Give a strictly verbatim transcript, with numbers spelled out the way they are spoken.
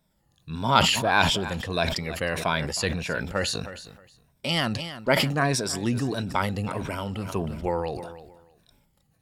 much faster than collecting or verifying the signature in person, and recognized as legal and binding around the world.